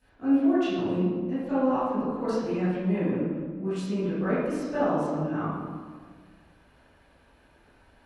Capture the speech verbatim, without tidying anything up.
Unfortunately, it fell off in the course of the afternoon, which seemed to break the spell somehow.